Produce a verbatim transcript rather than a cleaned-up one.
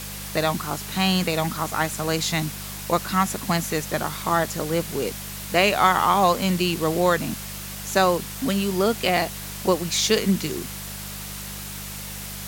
They don't cause pain. They don't cause isolation or consequences that are hard to live with. They are all indeed rewarding. So when you look at what we shouldn't do,